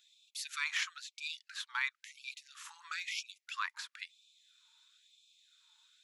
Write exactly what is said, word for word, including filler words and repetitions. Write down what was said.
Observation was deemed this might lead to the formation of Pikes Peak.